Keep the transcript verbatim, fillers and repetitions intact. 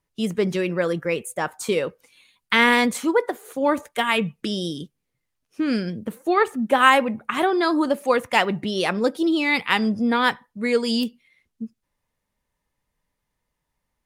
He's been doing really great stuff too. And who would the fourth guy be? Hmm, the fourth guy would, I don't know who the fourth guy would be. I'm looking here and I'm not really,